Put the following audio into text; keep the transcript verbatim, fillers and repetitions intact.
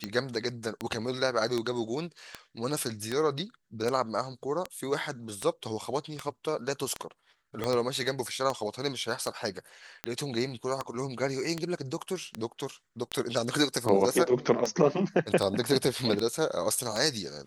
جامده جدا وكملوا لعب عادي وجابوا جون. وانا في الزياره دي بنلعب معاهم كوره، في واحد بالظبط هو خبطني خبطه لا تذكر، اللي هو لو ماشي جنبه في الشارع وخبطها لي مش هيحصل حاجه. لقيتهم جايين من كل واحد كلهم جري، ايه نجيب لك الدكتور، دكتور دكتور انت عندك دكتور في هو في المدرسه؟ دكتور اصلا؟ انت عندك دكتور في المدرسه؟ اصلا عادي يعني.